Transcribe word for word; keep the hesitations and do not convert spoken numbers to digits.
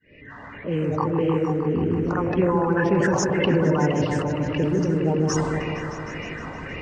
e come proprio una sensazione che doveva essere, che lui doveva mostrare.